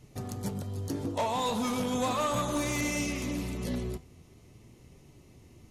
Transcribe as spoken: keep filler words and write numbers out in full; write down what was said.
All who are weak